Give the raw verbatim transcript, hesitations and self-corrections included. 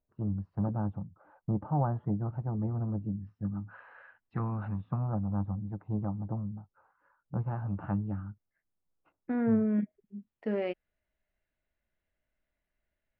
紧实的那种。你泡完水之后，它就没有那么紧实了，就很松软的那种，你就可以咬得动了，而且还很弹牙。嗯。嗯，对。